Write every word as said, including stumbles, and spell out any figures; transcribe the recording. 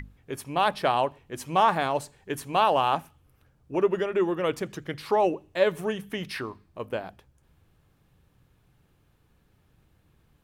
It's my child. It's my house. It's my life. What are we going to do? We're going to attempt to control every feature of that.